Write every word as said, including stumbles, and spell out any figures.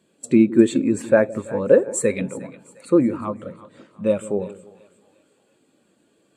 equation is factor for a second domain. So you have to write. Therefore,